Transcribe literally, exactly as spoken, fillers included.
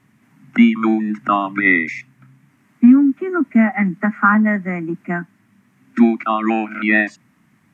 بمنتهى باش. يمكنك أن تفعل ذلك. Du kan yes.